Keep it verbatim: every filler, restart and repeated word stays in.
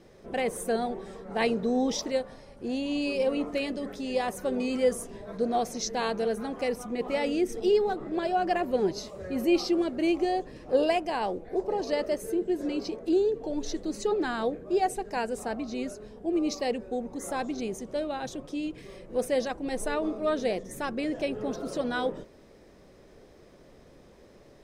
Pressão da indústria, e eu entendo que as famílias do nosso estado, elas não querem se submeter a isso, e o maior agravante, existe uma briga legal. O projeto é simplesmente inconstitucional e essa casa sabe disso, o Ministério Público sabe disso. Então eu acho que você já começar um projeto sabendo que é inconstitucional,